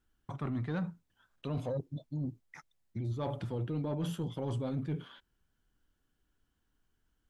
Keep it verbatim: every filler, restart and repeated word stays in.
اكتر من كده. قلت لهم خلاص بقى. بالظبط، فقلت لهم بقى بصوا خلاص بقى انت